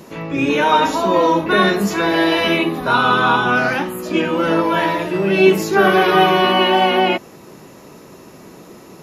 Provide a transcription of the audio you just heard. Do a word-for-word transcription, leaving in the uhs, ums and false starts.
We are hope and strength, our rescuer when we stray.